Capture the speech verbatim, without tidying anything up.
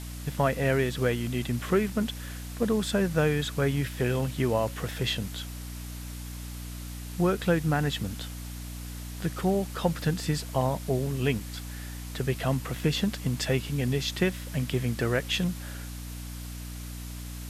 Identify areas where you need improvement, but also those where you feel you are proficient. Workload management. The core competencies are all linked. To become proficient in taking initiative and giving direction,